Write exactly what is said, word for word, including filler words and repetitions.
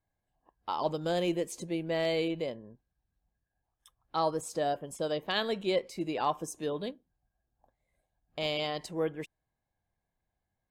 all the money that's to be made and all this stuff. And so they finally get to the office building and to where they're